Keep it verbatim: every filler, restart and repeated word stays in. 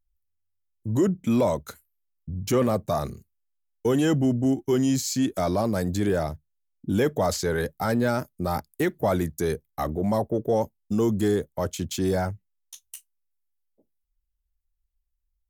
Goodluck Jonathan, onye bụbu onyeisi ala Naịjirịa, lekwasịrị anya na ịkwalite agụmakwụkwọ n'oge ọchịchị ya.